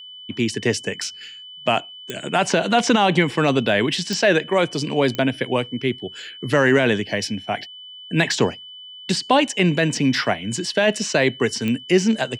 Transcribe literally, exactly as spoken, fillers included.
P statistics. But uh, that's a that's an argument for another day, which is to say that growth doesn't always benefit working people. Very rarely the case, in fact. Next story. Despite inventing trains, it's fair to say Britain isn't at the